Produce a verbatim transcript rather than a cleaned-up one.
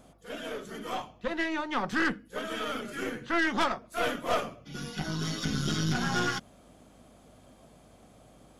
天天有青蛙，天天有鸟吃，天天有鸡。生日快乐，生日快乐！